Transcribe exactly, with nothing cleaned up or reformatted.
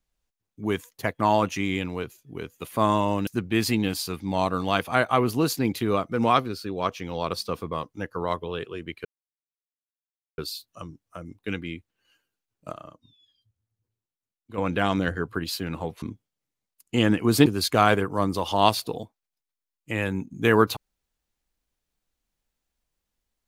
with technology and with, with the phone, the busyness of modern life. I, I was listening to, I've been obviously watching a lot of stuff about Nicaragua lately because I'm, I'm going to be um, going down there here pretty soon, hopefully. And it was into this guy that runs a hostel, and they were talking